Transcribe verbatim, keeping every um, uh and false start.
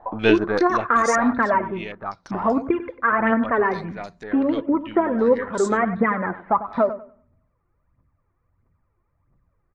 उच्च आरामका लागि भौतिक आरामका लागि तिमी उच्च लोकहरूमा जान सक्छौ।